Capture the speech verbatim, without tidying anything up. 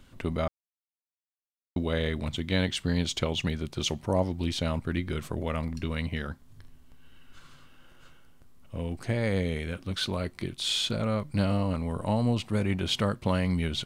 to about the way. Once again, experience tells me that this will probably sound pretty good for what I'm doing here. Okay, that looks like it's set up now, and we're almost ready to start playing music.